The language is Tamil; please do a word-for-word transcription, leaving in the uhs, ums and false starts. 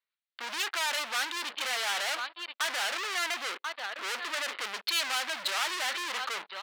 புதிய காரை வாங்கியிருக்கிறாய் ஆரவ். அது அருமையானது. ஓட்டுவதற்கு நிச்சயமாக ஜாலியாக இருக்கும்.